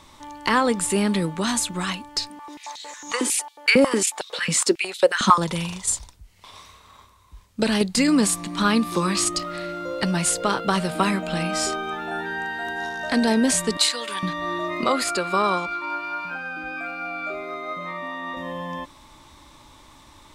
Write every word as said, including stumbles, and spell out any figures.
Alexander was right. This is the place to be for the holidays. But I do miss the pine forest and my spot by the fireplace. And I miss the children most of all.